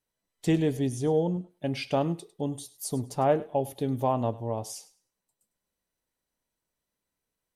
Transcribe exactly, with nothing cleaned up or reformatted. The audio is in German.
Television entstand und zum Teil auf dem Warner Bros.